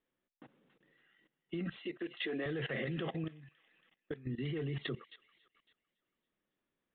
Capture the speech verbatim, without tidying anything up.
Institutionelle Veränderungen können sicherlich zur